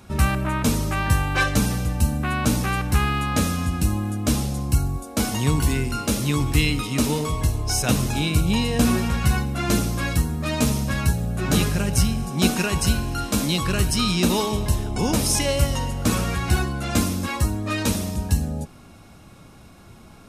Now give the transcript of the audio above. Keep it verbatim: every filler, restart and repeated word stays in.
Не убей, не убей его сомнением. Не кради, не кради, не кради его у всех.